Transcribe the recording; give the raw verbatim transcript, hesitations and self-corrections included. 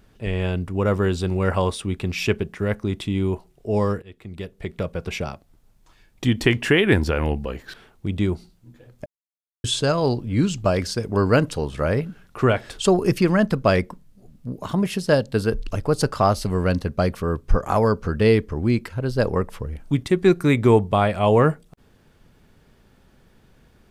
and whatever is in warehouse, we can ship it directly to you, or it can get picked up at the shop. Do you take trade-ins on old bikes? We do. Okay. You sell used bikes that were rentals, right? Correct. So if you rent a bike, how much is that? Does it, like, what's the cost of a rented bike for per hour, per day, per week? How does that work for you? We typically go by hour.